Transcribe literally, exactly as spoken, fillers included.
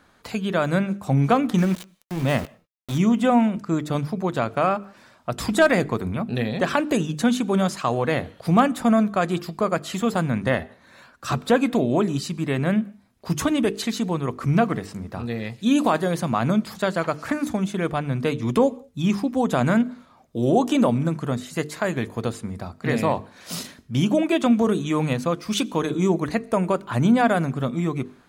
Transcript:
택이라는 건강기능식품에 이유정 그 전 후보자가 투자를 했거든요. 네. 근데 한때 이천십오 년 사월에 구만 천 원까지 주가가 치솟았는데 갑자기 또 오월 이십일에는 구천이백칠십 원으로 급락을 했습니다. 네. 이 과정에서 많은 투자자가 큰 손실을 봤는데 유독 이 후보자는 오억이 넘는 그런 시세 차익을 거뒀습니다. 그래서 네. 미공개 정보를 이용해서 주식 거래 의혹을 했던 것 아니냐라는 그런 의혹이